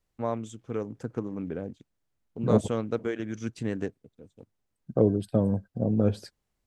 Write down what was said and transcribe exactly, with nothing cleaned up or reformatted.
Bağımızı kuralım, takılalım birazcık. Bundan sonra da böyle bir rutin elde etmeye çalışalım. Olur, tamam, anlaştık.